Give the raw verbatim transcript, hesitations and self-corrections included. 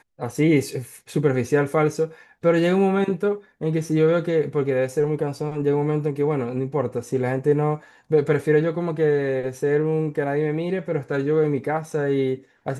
así, es- es superficial, falso, pero llega un momento en que si yo veo que, porque debe ser muy cansón, llega un momento en que, bueno, no importa, si la gente no, pre- prefiero yo como que ser un, que nadie me mire, pero estar yo en mi casa y